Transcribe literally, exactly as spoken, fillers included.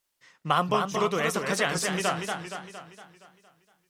만 번 죽어도 애석하지 않습니다.